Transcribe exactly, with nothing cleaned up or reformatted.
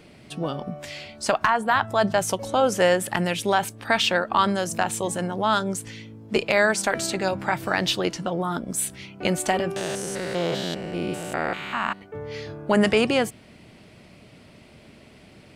womb. So as that blood vessel closes and there's less pressure on those vessels in the lungs, the air starts to go preferentially to the lungs instead of when the baby is